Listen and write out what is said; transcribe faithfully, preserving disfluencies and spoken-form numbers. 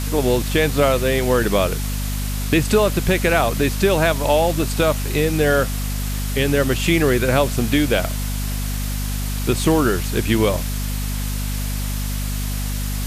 well, chances are they ain't worried about it. They still have to pick it out. They still have all the stuff in their in their machinery that helps them do that. The sorters, if you will.